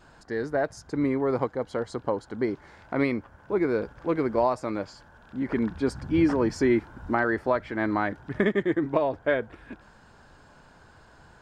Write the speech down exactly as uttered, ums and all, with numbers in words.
is. That's to me where the hookups are supposed to be. I mean, look at the look at the gloss on this. You can just easily see my reflection and my bald head.